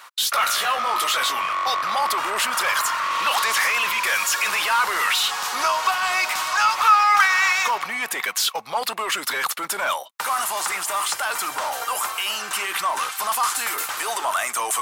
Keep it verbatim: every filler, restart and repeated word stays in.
Start jouw motorseizoen op Motorbeurs Utrecht. Nog dit hele weekend in de jaarbeurs. No bike, no glory. Koop nu je tickets op motorbeurs utrecht punt n l. Carnavalsdinsdag Stuiterbal. Nog één keer knallen. Vanaf acht uur. Wildeman Eindhoven.